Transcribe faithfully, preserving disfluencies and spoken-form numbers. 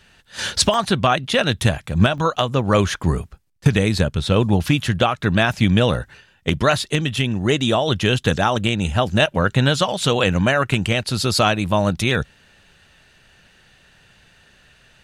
Sponsored by Genetec, a member of the Roche Group. Today's episode will feature Doctor Matthew Miller, a breast imaging radiologist at Allegheny Health Network and is also an American Cancer Society volunteer.